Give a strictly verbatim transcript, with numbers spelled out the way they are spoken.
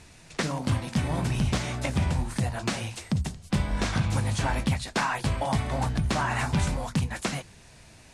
Know when you want me, every move that I make. When I try to catch your eye, you're off on the flight. How much more can I take?